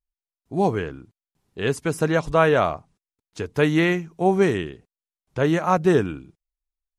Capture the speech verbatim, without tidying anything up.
وویل اے سپېڅلې خدایه چې ته یې اوې، ته یې عادل،